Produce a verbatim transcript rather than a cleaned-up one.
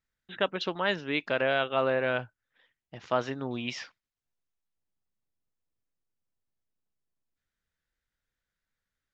que a pessoa mais vê, cara, é a galera é fazendo isso.